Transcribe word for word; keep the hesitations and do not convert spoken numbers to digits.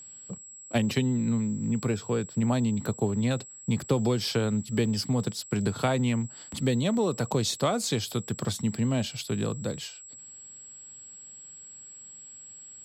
А ничего ну, не происходит, внимания никакого нет, никто больше на тебя не смотрит с придыханием. У тебя не было такой ситуации, что ты просто не понимаешь, а что делать дальше?